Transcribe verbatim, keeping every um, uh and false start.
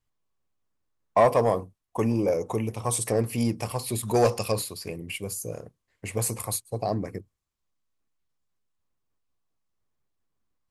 اه طبعا، كل كل تخصص كمان فيه تخصص جوه التخصص، يعني مش بس مش بس تخصصات عامة كده.